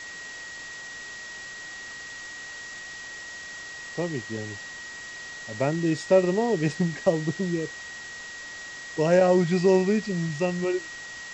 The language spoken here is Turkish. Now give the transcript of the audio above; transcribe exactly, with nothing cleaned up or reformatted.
Tabii ki yani. Ya ben de isterdim ama benim kaldığım yer bayağı ucuz olduğu için insan böyle